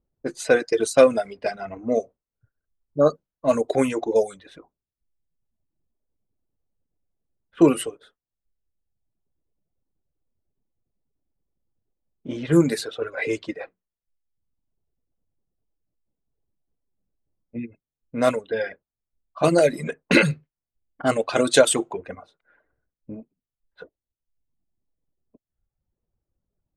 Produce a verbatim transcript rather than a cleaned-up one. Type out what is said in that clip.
設置されてるサウナみたいなのも、なあの、混浴が多いんですよ。そうですそうです。いるんですよ、それが平気で。うん。なので、かなりね、あの、カルチャーショックを受けます。うん。そ